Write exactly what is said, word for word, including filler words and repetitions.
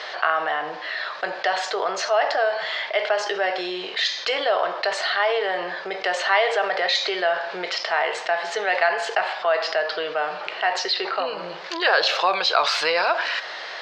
Amen. Und dass du uns heute etwas über die Stille und das Heilen, mit das Heilsame der Stille mitteilst. Dafür sind wir ganz erfreut darüber. Herzlich willkommen. Ja, ich freue mich auch sehr.